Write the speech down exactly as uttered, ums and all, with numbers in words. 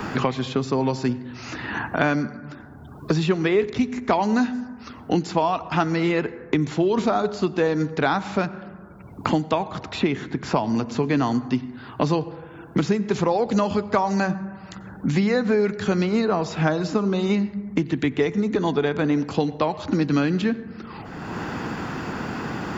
Ich kann es schon solo sein. Ähm, es ist um Wirkung gegangen. Und zwar haben wir im Vorfeld zu dem Treffen Kontaktgeschichten gesammelt, sogenannte. Also, wir sind der Frage nachgegangen, wie wirken wir als Heilsarmee in den Begegnungen oder eben im Kontakt mit Menschen